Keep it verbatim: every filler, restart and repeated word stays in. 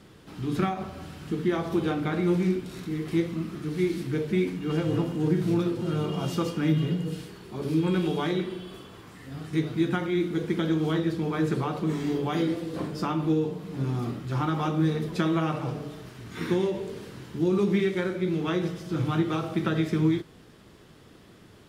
दूसरा, क्योंकि आपको जानकारी होगी एक जो कि व्यक्ति जो है वो भी पूर्ण आश्वस्त नहीं थे और उन्होंने मोबाइल, एक ये था कि व्यक्ति का जो मोबाइल जिस मोबाइल से बात हुई वो मोबाइल शाम को जहानाबाद में चल रहा था, तो वो लोग भी ये कह रहे थे कि मोबाइल हमारी बात पिताजी से हुई।